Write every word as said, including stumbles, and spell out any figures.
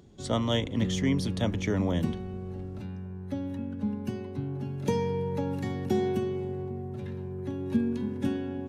sunlight, and extremes of temperature and wind.